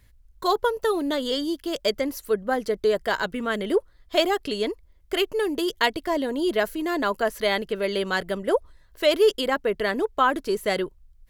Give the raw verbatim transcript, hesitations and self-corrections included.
కోపంతో ఉన్న AEK Athens football జట్టు యొక్క అభిమానులు హెరాక్లియన్, క్రిట్ నుండి అటికాలోని రఫినా నౌకాశ్రయానికి వెళ్ళే మార్గంలో ఫెర్రీ ఇరాపెట్రాను పాడు చేశారు.